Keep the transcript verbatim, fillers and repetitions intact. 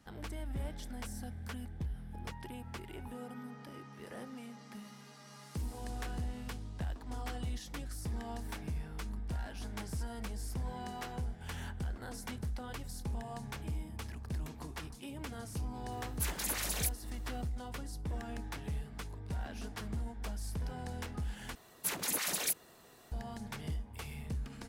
Там, где вечность сокрыта внутри перевернутой пирамиды. Ой, так мало лишних слов, ее куда же нас занесло? А нас никто не вспомнит, друг другу и им назло. Сейчас ведет новый сбой, блин, куда же ты, ну постой. Сонми их